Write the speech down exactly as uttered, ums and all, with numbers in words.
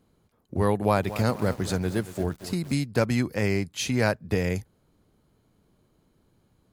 Worldwide account representative for T B W A Chiat Day.